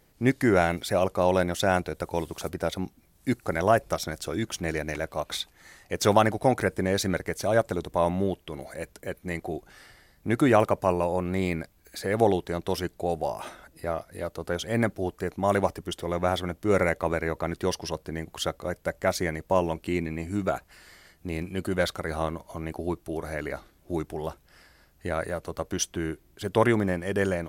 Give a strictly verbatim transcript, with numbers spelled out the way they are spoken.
Nykyään se alkaa olemaan jo sääntö, että koulutuksessa pitää se ykkönen laittaa sen, että se on yksi neljä neljä kaksi. Että se on vaan niin kuin konkreettinen esimerkki, että se ajattelutapa on muuttunut. Että et niin kuin nykyjalkapallo on niin, se evoluutio on tosi kovaa. Ja, ja tota, jos ennen puhuttiin, että maalivahti pystyy olemaan vähän sellainen pyöreä kaveri, joka nyt joskus otti, niin kun sä kaittaa käsiä, niin pallon kiinni, niin hyvä. Niin nykyveskarihan on, on niin kuin huippu-urheilija huipulla. Ja, ja tota, pystyy, se torjuminen edelleen